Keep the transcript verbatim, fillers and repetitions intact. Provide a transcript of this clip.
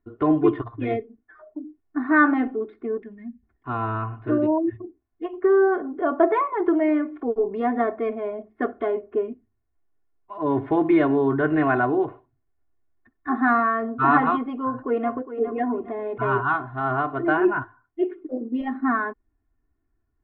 तुम पूछो ठीक अभी। है। हाँ मैं पूछती हूँ तुम्हें। हाँ जल्दी। तो एक अ, पता है ना तुम्हें, फोबियाज आते हैं सब टाइप के। ओ फोबिया, वो डरने वाला वो। हाँ। हाँ हर हाँ किसी को कोई ना कोई फोबिया होता है हाँ टाइप। हाँ हाँ हाँ, तो पता है एक ना। एक फोबिया, हाँ।